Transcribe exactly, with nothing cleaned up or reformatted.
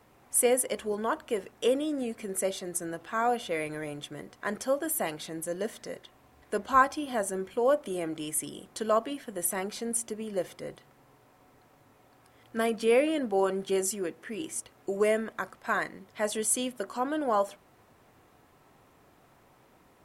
says it will not give any new concessions in the power-sharing arrangement until the sanctions are lifted. The party has implored the M D C to lobby for the sanctions to be lifted. Nigerian-born Jesuit priest Uwem Akpan has received the Commonwealth